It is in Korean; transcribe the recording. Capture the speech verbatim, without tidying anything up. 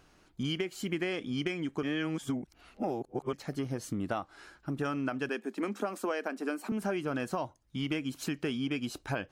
이백십이 대 이백육 을 차지했습니다. 한편 남자 대표팀은 프랑스와의 단체전 삼, 사위전에서 이백이십칠 대 이백이십팔,